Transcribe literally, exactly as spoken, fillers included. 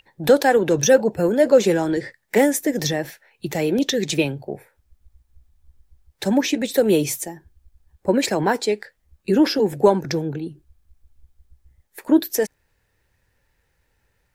Dotarł do brzegu pełnego zielonych, gęstych drzew i tajemniczych dźwięków. To musi być to miejsce, pomyślał Maciek i ruszył w głąb dżungli. Wkrótce